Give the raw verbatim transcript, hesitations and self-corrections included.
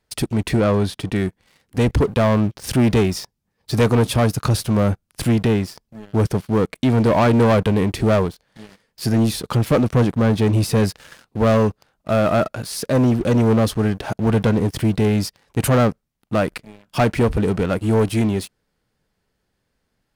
It took me two hours to do. They put down three days. So they're going to charge the customer three days yeah. worth of work, even though I know I've done it in two hours. Yeah. So then you confront the project manager and he says, well, uh, any anyone else would have would have done it in three days. They're trying to like yeah. hype you up a little bit, like you're a genius.